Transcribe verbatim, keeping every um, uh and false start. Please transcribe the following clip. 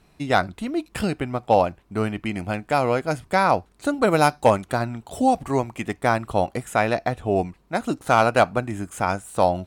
อย่างที่ไม่เคยเป็นมาก่อนโดยในปีหนึ่งพันเก้าร้อยเก้าสิบเก้าซึ่งเป็นเวลาก่อนการควบรวมกิจการของ Exile และ At Home นักศึกษาระดับบัณฑิตศึกษาสอง